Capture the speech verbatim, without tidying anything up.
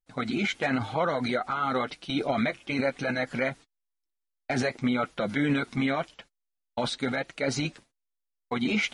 hogy Isten haragja árad ki a megtéretlenekre, ezek miatt a bűnök miatt, az következik, hogy Isten